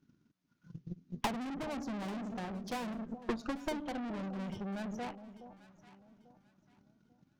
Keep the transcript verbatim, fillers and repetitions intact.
Ardiente nacionalista, Yang buscó exaltar mediante la gimnasia